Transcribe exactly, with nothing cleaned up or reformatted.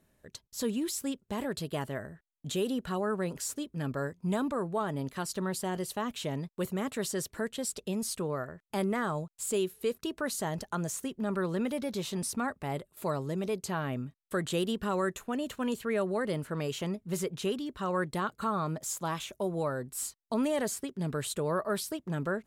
so you sleep better together. J D Power ranks Sleep Number number one in customer satisfaction with mattresses purchased in-store. And now, save fifty percent on the Sleep Number Limited Edition Smart Bed for a limited time. For J D Power twenty twenty-three award information, visit j d power dot com slash awards. Only at a Sleep Number store or sleep number